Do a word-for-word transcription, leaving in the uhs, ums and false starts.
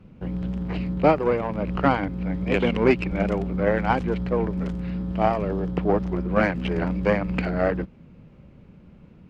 By the way, on that crime thing, they've yes. been leaking that over there, and I just told them to file a report with Ramsey. I'm damn tired of